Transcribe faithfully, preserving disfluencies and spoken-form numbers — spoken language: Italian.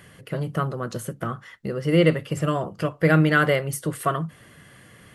che ogni tanto mangia a setta, mi devo sedere perché sennò troppe camminate mi stufano.